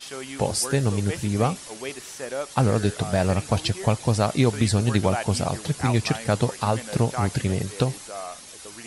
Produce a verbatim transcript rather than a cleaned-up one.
poste, non mi nutriva. Allora ho detto beh, allora qua c'è qualcosa, io ho bisogno di qualcos'altro, e quindi ho cercato altro nutrimento.